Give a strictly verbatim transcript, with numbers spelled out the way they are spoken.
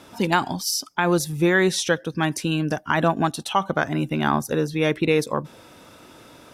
Nothing else. I was very strict with my team that I don't want to talk about anything else. It is V I P days or